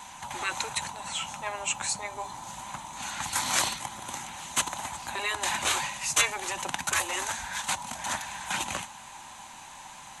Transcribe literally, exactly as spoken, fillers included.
Батутик наш, немножко снегу. Колено, ой, снега где-то по колено.